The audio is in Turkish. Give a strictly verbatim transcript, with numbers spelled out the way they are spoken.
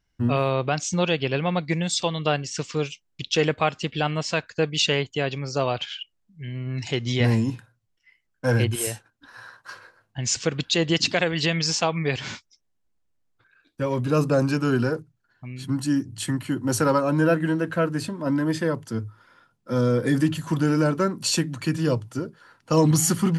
Hı. Ee, Ben sizin oraya gelelim ama günün sonunda hani sıfır bütçeyle parti planlasak da bir şeye ihtiyacımız da var. Hmm, hediye. Ney? Hediye. Evet. Hani sıfır bütçe hediye çıkarabileceğimizi sanmıyorum. Ya o biraz bence de öyle. Hmm, Şimdi çünkü mesela ben anneler gününde kardeşim anneme şey yaptı. Ee, evdeki kurdelelerden çiçek buketi yaptı. Tamam, bu Hı-hı. sıfır